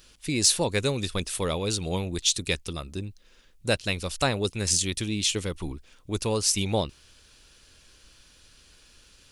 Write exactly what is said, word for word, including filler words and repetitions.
Phileas Fogg had only twenty-four hours more in which to get to London. That length of time was necessary to reach Liverpool, with all steam on.